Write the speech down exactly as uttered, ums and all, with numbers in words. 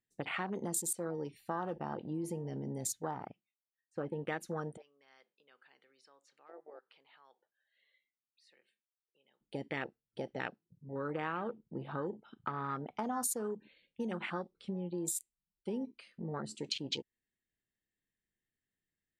but haven't necessarily thought about using them in this way. So I think that's one thing that, you know, kind of the results of our work can help sort of, you know, get that get that word out, we hope, um, and also, you know, help communities think more strategically.